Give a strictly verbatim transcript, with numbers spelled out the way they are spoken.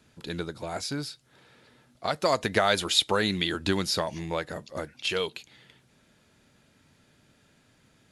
into the glasses. I thought the guys were spraying me or doing something like a, a joke.